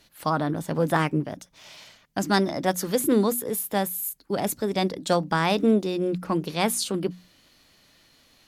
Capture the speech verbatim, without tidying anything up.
fordern, was er wohl sagen wird. Was man dazu wissen muss, ist, dass U S-Präsident Joe Biden den Kongress schon